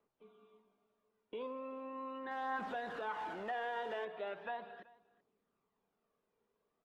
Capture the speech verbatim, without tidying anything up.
إنا فتحنا لك فتحا